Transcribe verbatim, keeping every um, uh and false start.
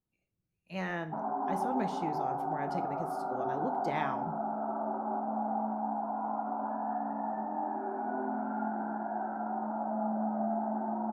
And I still had my shoes on from where I'd taken the kids to school, and I looked down